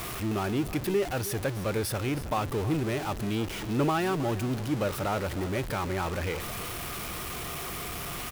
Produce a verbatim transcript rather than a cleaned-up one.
یونانی کتنے عرصے تک بر صغیر پاک و ہند میں اپنی نمایاں موجودگی برقرار رکھنے میں کامیاب رہے؟